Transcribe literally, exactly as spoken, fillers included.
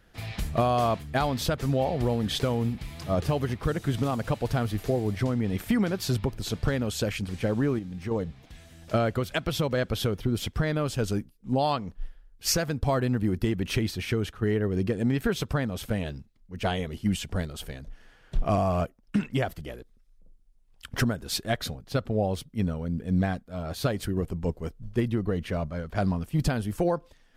Uh, Alan Sepinwall, Rolling Stone uh, television critic, who's been on a couple times before, will join me in a few minutes. His book, The Sopranos Sessions, which I really enjoyed. Uh, it goes episode by episode through The Sopranos, has a long seven-part interview with David Chase, the show's creator, where they get, I mean, if you're a Sopranos fan, which I am, a huge Sopranos fan, uh, you have to get it. Tremendous. Excellent. Sepinwall's, you know, and, and Matt uh, Seitz, we wrote the book with, they do a great job. I've had them on a few times before.